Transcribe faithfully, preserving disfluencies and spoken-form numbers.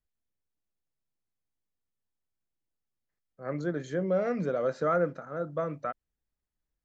هنزل الجيم، هنزل بس بعد امتحانات بقى انت.